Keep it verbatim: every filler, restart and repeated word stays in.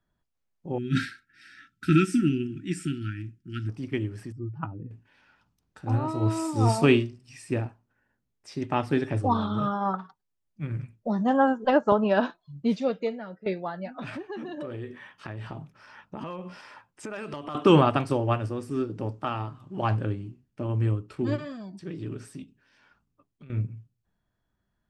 我可能是我一生来玩的第一个游戏就是它嘞，可能那时候我十哦，岁以下，七八岁就开始玩了。哇嗯，哇，那那那个时候你的你就有电脑可以玩了。对，还好。然后现在是 Dota 二嘛，当时我玩的时候是 Dota One 而已，都没有 Two 嗯，这个游戏。嗯，